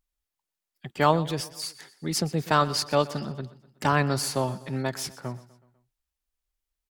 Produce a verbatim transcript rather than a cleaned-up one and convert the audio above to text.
Archaeologists recently found the skeleton of a dinosaur in Mexico.